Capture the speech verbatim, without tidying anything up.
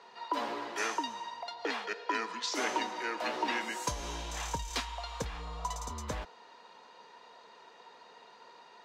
Every second, every minute.